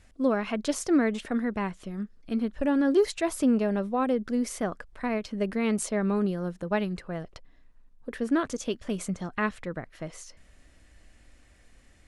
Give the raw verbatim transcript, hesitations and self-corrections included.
Laura had just emerged from her bathroom and had put on a loose dressing gown of wadded blue silk prior to the grand ceremonial of the wedding toilet, which was not to take place until after breakfast.